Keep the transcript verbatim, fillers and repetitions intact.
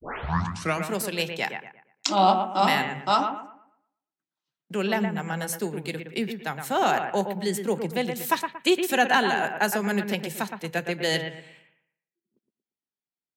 framför oss och leka. Ja, ja, men ja. Då lämnar man en stor grupp utanför och blir språket väldigt fattigt för att alla, alltså om man nu tänker fattigt att det blir